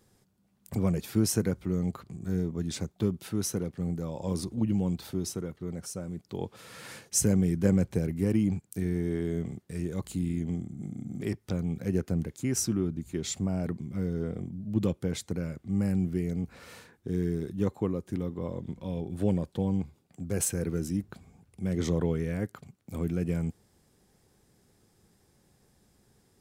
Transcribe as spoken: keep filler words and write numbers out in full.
van egy főszereplőnk, vagyis hát több főszereplőnk, de az úgymond főszereplőnek számító személy Demeter Geri, aki éppen egyetemre készülődik, és már Budapestre menvén gyakorlatilag a, a vonaton beszervezik, megzsarolják, hogy legyen